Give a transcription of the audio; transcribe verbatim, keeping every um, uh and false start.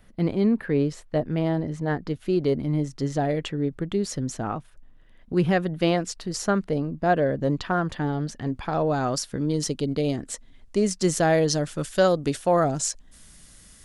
an increase that man is not defeated in his desire to reproduce himself. We have advanced to something better than tom-toms and powwows for music and dance. These desires are fulfilled before us.